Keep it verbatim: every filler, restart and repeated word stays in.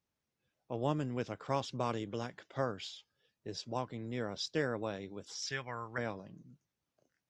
A woman with a crossbody black purse is walking near a stairway with silver railing.